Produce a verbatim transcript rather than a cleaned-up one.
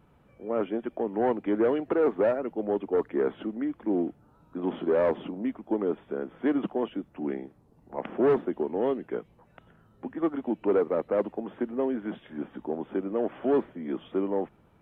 um agente econômico, ele é um empresário como outro qualquer. Se o microindustrial, se o microcomerciante, se eles constituem uma força econômica, por que o agricultor é tratado como se ele não existisse, como se ele não fosse isso, se ele não